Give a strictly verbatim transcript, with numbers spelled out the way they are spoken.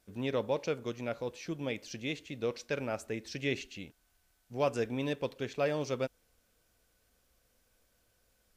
w dni robocze w godzinach od siódmej trzydzieści do czternastej trzydzieści. Władze gminy podkreślają, że będą